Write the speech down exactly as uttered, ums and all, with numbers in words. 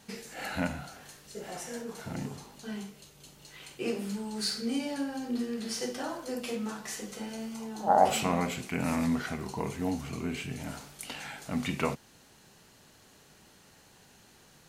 C'est pas ça, oui. Ouais. Et vous vous souvenez euh, de, de cet or? De quelle marque c'était? Oh, ça, c'était un machin d'occasion, vous savez, c'est un, un petit or.